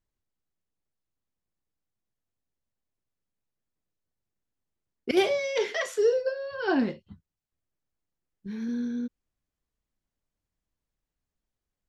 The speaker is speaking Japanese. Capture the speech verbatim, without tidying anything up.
えー、すごい。うーん。